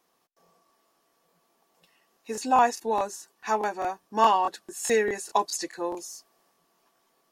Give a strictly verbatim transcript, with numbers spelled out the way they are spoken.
His life was, however, marred with serious obstacles.